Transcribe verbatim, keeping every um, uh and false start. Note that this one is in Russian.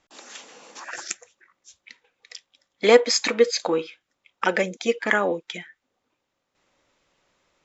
Ляпис Трубецкой: огоньки караоке.